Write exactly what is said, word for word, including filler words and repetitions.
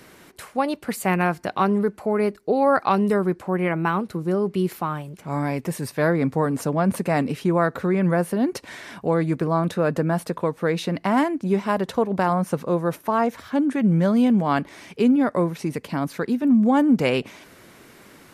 twenty percent of the unreported or underreported amount will be fined. All right, this is very important. So once again, if you are a Korean resident or you belong to a domestic corporation and you had a total balance of over five hundred million won in your overseas accounts for even one day,